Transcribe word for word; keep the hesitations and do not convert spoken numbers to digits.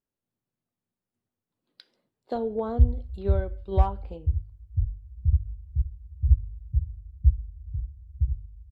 The one you're blocking.